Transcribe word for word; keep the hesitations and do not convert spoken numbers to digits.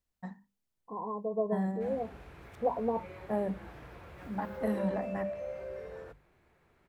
À, à, rồi, rồi, rồi, đúng À, rồi. Loại mặt. ừ, mặt, ừ, loại mặt.